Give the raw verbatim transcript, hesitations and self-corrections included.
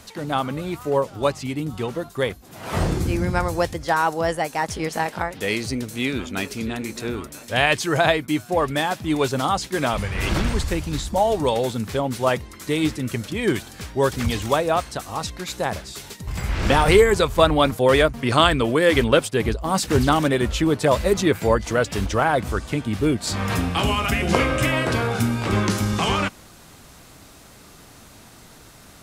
Oscar nominee for What's Eating Gilbert Grape. Do you remember what the job was that got you your SAG card? Dazed and Confused, nineteen ninety-two. That's right. Before Matthew was an Oscar nominee, he was taking small roles in films like Dazed and Confused, working his way up to Oscar status. Now here's a fun one for you. Behind the wig and lipstick is Oscar-nominated Chiwetel Ejiofor dressed in drag for Kinky Boots. I wanna be wicked.